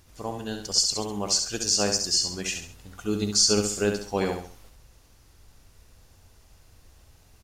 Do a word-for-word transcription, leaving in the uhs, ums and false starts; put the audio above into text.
Prominent astronomers criticized this omission, including Sir Fred Hoyle.